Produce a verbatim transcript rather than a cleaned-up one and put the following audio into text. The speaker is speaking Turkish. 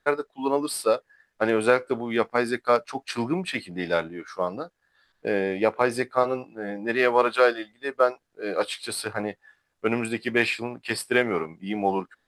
yerde kullanılırsa, hani özellikle bu yapay zeka çok çılgın bir şekilde ilerliyor şu anda. E, yapay zekanın e, nereye varacağı ile ilgili ben e, açıkçası hani önümüzdeki beş yılını kestiremiyorum. İyi mi olur,